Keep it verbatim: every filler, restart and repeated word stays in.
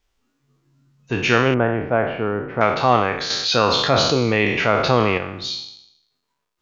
The German manufacturer Trautoniks sells custom-made Trautoniums.